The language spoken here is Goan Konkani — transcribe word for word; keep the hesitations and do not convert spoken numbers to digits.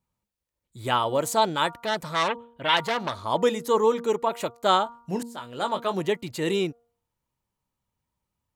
ह्या वर्सा नाटकांत हांव राजा महाबलीचो रोल करपाक शकतां म्हूण सांगलां म्हाका म्हज्या टीचरीन.